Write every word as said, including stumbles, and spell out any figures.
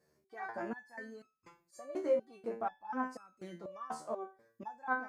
क्या करना चाहिए? शनिदेव की कृपा पाना चाहते हैं तो मांस और मदिरा का